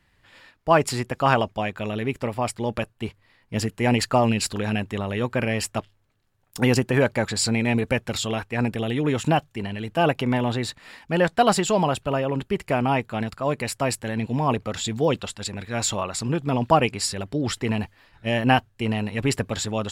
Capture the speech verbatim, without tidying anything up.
Paitsi sitten kahdella paikalla, eli Viktor Fast lopetti ja sitten Janis Kalnins tuli hänen tilalle Jokereista. Ja sitten hyökkäyksessä niin Emil Pettersson lähti hänen tilalle Julius Nättinen. Eli täälläkin meillä on siis, meillä ei ole tällaisia suomalaispelaajia ollut nyt pitkään aikaan, jotka oikeasti taistelee niin kuin maalipörssin voitosta esimerkiksi S H L:ssä. Mutta nyt meillä on parikin siellä, Puustinen, Nättinen ja pistepörssin voitosta